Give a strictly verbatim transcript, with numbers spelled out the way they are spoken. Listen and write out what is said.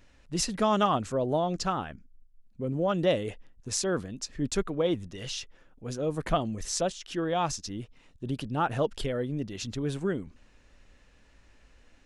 This had gone on for a long time, when one day the servant who took away the dish was overcome with such curiosity that he could not help carrying the dish into his room.